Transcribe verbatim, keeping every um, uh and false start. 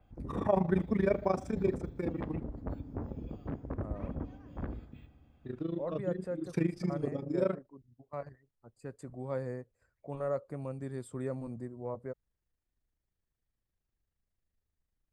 हाँ बिल्कुल यार, पास से देख सकते हैं बिल्कुल। ये तो और भी काफी अच्छा अच्छा सही चीज स्थान है बता दी जहाँ यार। पे कुछ गुहा है, अच्छे अच्छे गुहा है। कोणार्क के मंदिर है, सूर्य मंदिर, वहाँ पे